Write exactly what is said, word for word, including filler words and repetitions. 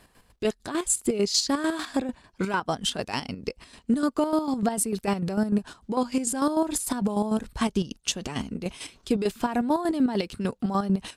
به قصد شهر روان شدند. ناگاه وزیر دندان با هزار سوار پدید شدند که به فرمان ملک نعمان